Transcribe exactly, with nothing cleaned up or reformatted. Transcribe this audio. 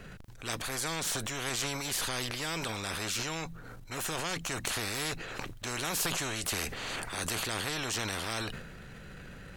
La présence du régime israélien dans la région ne fera que créer de l'insécurité, a déclaré le général